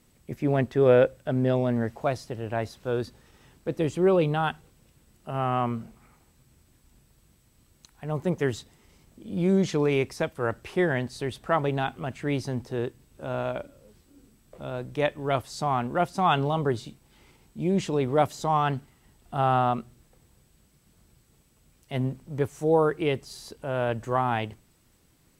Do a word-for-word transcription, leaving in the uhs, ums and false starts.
if you went to a, a mill and requested it, I suppose. But there's really not, um, I don't think there's usually, except for appearance, there's probably not much reason to uh, uh, get rough sawn. Rough sawn lumber's usually rough sawn, um, and before it's uh, dried.